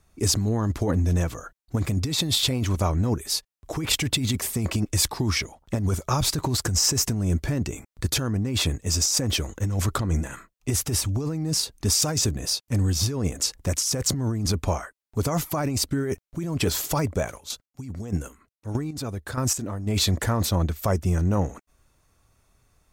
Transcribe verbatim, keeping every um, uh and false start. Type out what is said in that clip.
is more important than ever. When conditions change without notice, quick strategic thinking is crucial. And with obstacles consistently impending, determination is essential in overcoming them. It's this willingness, decisiveness, and resilience that sets Marines apart. With our fighting spirit, we don't just fight battles, we win them. Marines are the constant our nation counts on to fight the unknown.